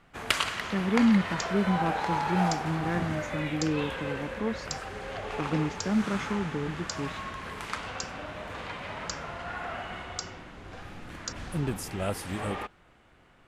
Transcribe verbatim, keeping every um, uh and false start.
Со времени последнего обсуждения Генеральной Ассамблеи этого вопроса Афганистан прошел долгий путь. And its last